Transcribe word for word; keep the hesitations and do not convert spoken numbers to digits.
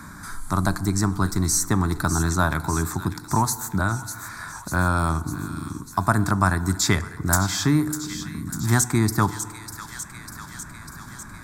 Dar dacă, de exemplu, la tine sistemul de canalizare acolo e făcut prost, da? Uh, apare întrebarea de ce, da? Și vezi că este o